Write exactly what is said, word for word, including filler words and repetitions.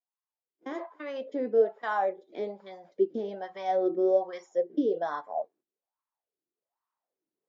Battery turbocharged engines became available with the B model.